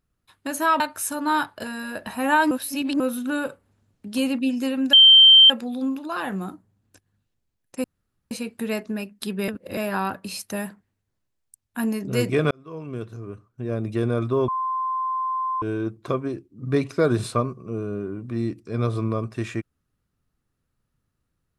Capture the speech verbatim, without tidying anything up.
Mesela bak sana e, herhangi bir sözlü geri bildirimde bulundular mı? Teşekkür etmek gibi veya işte hani Ya de genelde olmuyor tabii. Yani genelde ol. Ee, tabii bekler insan, ee, bir en azından teşekkür